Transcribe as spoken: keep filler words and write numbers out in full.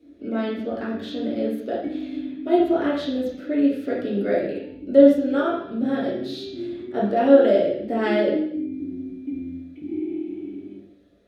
mindful action is, but mindful action is pretty freaking great. There's not much about it that